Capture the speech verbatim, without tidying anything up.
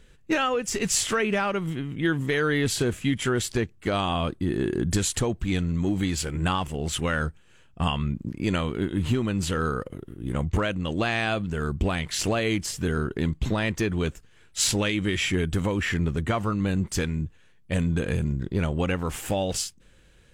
You know, it's it's straight out of your various uh, futuristic uh, dystopian movies and novels where, um, you know, humans are, you know, bred in the lab, they're blank slates, they're implanted with slavish uh, devotion to the government and, and, and, you know, whatever false